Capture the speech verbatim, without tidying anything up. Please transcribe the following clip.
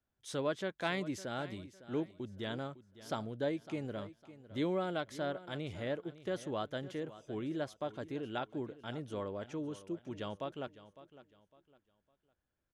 उत्सवाच्या कांय दिसांआदीं लोक उद्यानां, सामुदायिक केंद्रां, देवळां लागसार आनी हेर उक्त्या सुवातांचेर होळी लासपाखातीर लाकूड आनी जोळाव्याच्यो वस्तू पुंजावपाक लागतात.